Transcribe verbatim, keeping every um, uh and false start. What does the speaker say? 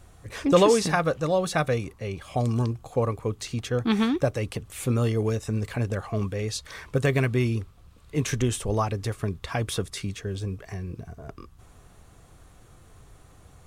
They'll always have a they'll always have a, a homeroom quote unquote teacher mm-hmm. that they get familiar with and the, kind of their home base, but they're going to be introduced to a lot of different types of teachers and and um,